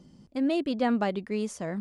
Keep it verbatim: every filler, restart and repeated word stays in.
It may be done by degrees, sir.